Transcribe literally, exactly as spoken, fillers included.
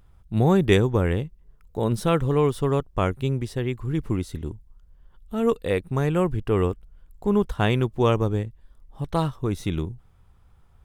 মই দেওবাৰে কনচাৰ্ট হলৰ ওচৰত পাৰ্কিং বিচাৰি ঘূৰি ফুৰিছিলো আৰু এক মাইলৰ ভিতৰত কোনো ঠাই নোপোৱাৰ বাবে হতাশ হৈছিলোঁ।